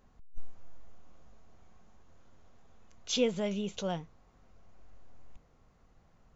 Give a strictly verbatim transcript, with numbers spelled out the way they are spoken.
че зависла